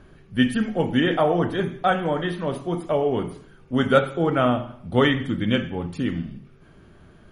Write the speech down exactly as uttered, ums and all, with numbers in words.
the Team Obey Award, annual National Sports Awards, with that honor going to the netball team.